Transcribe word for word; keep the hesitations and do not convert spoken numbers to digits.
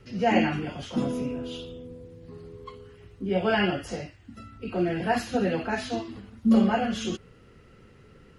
Ya eran viejos conocidos. Llegó la noche, y con el rastro del ocaso tomaron sus